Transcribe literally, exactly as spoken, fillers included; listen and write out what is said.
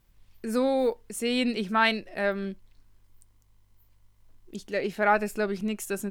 so sehen. Ich meine, ähm, ich, ich verrate jetzt, glaube ich, nichts, dass